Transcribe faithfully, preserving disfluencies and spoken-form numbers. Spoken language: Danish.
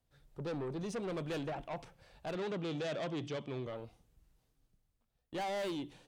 på den måde. Det er ligesom, når man bliver lært op. Er der nogen, der bliver lært op i et job nogle gange? Jeg er i,